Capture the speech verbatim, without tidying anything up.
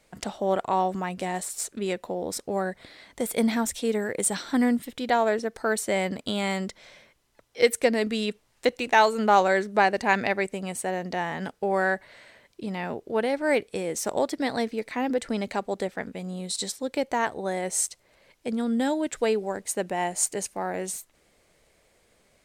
to hold all of my guests' vehicles, or this in-house caterer is one hundred fifty dollars a person and it's going to be fifty thousand dollars by the time everything is said and done, or, you know, whatever it is. So ultimately, if you're kind of between a couple different venues, just look at that list and you'll know which way works the best as far as